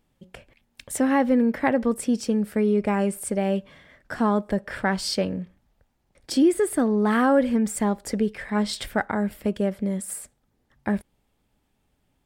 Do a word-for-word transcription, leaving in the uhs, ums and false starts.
So I have an incredible teaching for you guys today called the crushing. Jesus allowed himself to be crushed for our forgiveness. Our